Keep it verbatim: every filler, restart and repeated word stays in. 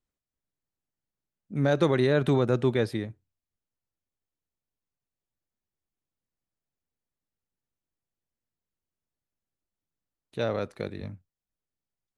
मैं तो बढ़िया यार, तू बता तू कैसी है। क्या बात कर रही है?